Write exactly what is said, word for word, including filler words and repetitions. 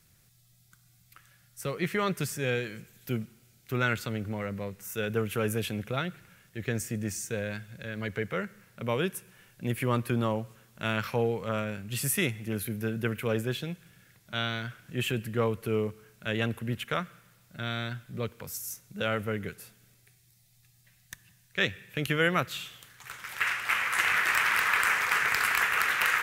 So if you want to, uh, to, to learn something more about uh, the virtualization in Clang, you can see this, uh, uh, my paper about it. And if you want to know uh, how uh, G C C deals with the, the virtualization, uh, you should go to uh, Jan Kubiczka uh, blog posts. They are very good. Okay, thank you very much.